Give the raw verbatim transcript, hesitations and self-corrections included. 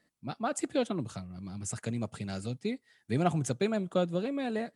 מה, מה הציפיות שלנו בכלל, מהשחקנים מבחינה הזאת? ואם אנחנו מצפים מהם את כל הדברים האלה,